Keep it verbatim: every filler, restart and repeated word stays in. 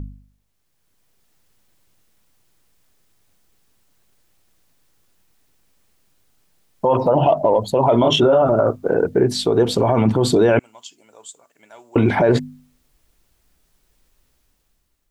هو بصراحه هو بصراحه الماتش ده، آه، فرقه السعوديه بصراحه، المنتخب السعوديه عمل ماتش جامد قوي بصراحه من اول حارس